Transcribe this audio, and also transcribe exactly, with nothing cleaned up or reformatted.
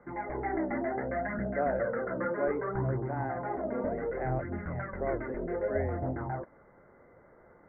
But waste no time in going out and crossing the bridge.